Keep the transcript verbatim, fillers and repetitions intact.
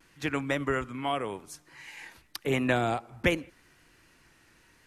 original member of the Models in uh, Bent.